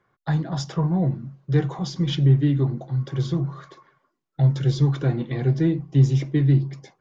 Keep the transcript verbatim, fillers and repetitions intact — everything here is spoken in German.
Ein Astronom, der kosmische Bewegung untersucht, untersucht eine Erde, die sich bewegt.